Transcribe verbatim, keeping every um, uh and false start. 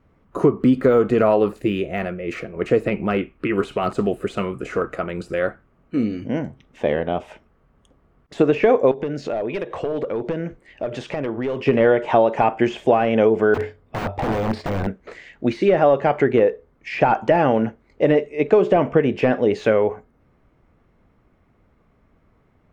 Quebico did all of the animation, which I think might be responsible for some of the shortcomings there. Hmm. Mm, fair enough. So the show opens, uh, we get a cold open of just kind of real generic helicopters flying over uh, Pelonne. We see a helicopter get shot down, and it, it goes down pretty gently, so